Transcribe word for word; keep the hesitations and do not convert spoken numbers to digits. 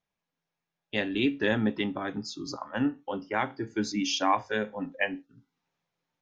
Er lebte mit den beiden zusammen und jagte für sie Schafe und Enten.